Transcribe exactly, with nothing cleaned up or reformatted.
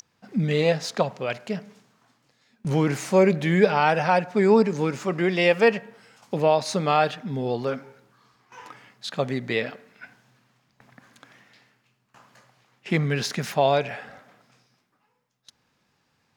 med skaperverket. Hvorfor du er her på jord, hvorfor du lever, og hva som er målet, skal vi be. Himmelske Far,